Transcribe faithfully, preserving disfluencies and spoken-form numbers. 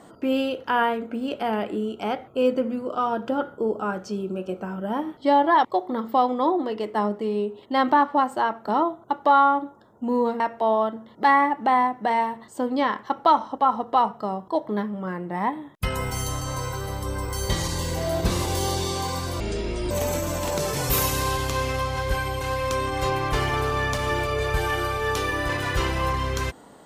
B I B L E at A W R dot org mấy cái tàu đó do ra cốc nạc phong nó mấy cái tàu thì làm ba WhatsApp có upon mua upon ba ba ba số nhà hấp bò hấp bò hấp bò có cốc nàng màn đó